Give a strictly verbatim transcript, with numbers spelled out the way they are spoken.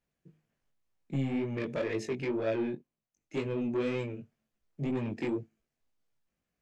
y me parece que igual tiene un buen diminutivo.